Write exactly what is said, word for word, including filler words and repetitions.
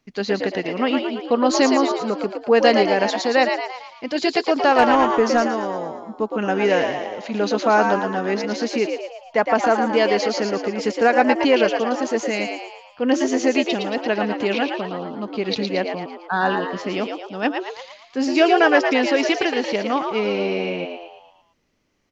situación que te digo, ¿no? Y, y conocemos lo que pueda llegar a suceder. Entonces yo te contaba, ¿no? Pensando un poco en la vida, filosofando alguna vez, no sé si te ha pasado un día de esos en lo que dices, trágame tierras, ¿conoces ese, conoces ese dicho, ¿no? Trágame tierras cuando no quieres lidiar con algo, qué sé yo, ¿no? Entonces yo alguna vez pienso, y siempre decía, ¿no? Eh,